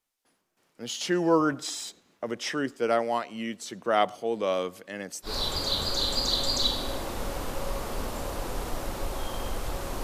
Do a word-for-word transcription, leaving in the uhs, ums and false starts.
There's two words of a truth that I want you to grab hold of, and it's this.